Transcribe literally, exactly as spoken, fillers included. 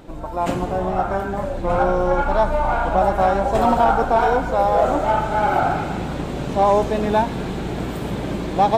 Baklaran na tayo mga tayo, no? So tara, baba na tayo. Sana makabot tayo sa ano? Sa open nila. Lakad